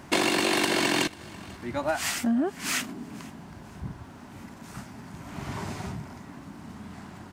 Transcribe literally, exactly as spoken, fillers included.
Piko Kak. Uh-huh.